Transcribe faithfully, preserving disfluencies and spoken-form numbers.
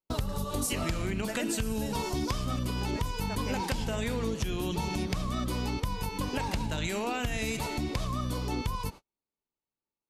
E più in canzone la cantar io lo giorno, la cantar io a lei.